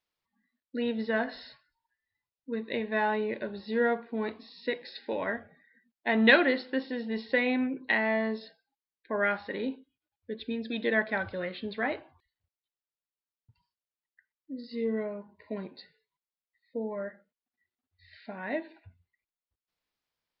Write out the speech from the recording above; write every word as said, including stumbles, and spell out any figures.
leaves us with a value of zero point six four. And notice this is the same as porosity, which means we did our calculations right. zero point four five.